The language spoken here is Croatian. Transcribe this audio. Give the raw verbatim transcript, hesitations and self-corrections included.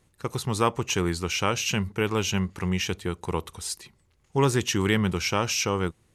Kako smo započeli s došašćem, predlažem promišljati o krotkosti. Ulazeći u vrijeme došašća ove